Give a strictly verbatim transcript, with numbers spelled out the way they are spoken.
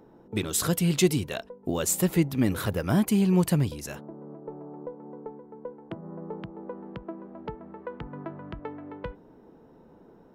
بنسخته الجديدة واستفد من خدماته المتميزة.